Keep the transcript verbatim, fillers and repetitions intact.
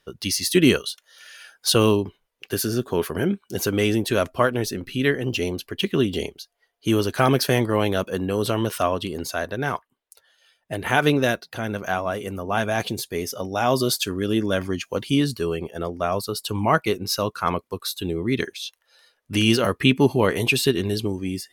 D C Studios. So this is a quote from him. "It's amazing to have partners in Peter and James, particularly James. He was a comics fan growing up and knows our mythology inside and out. And having that kind of ally in the live action space allows us to really leverage what he is doing and allows us to market and sell comic books to new readers. These are people who are interested in his movies.